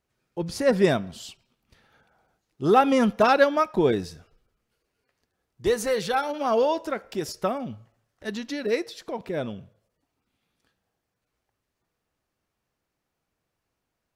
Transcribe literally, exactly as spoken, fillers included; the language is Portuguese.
observemos. Lamentar é uma coisa. Desejar uma outra questão é de direito de qualquer um.